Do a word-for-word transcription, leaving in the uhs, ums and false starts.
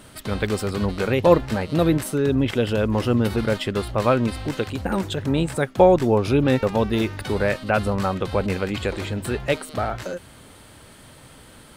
z piątego sezonu gry Fortnite. No więc myślę, że możemy wybrać się do spawalni spłuczek i tam w trzech miejscach podłożymy dowody, które dadzą nam dokładnie dwadzieścia tysięcy expa.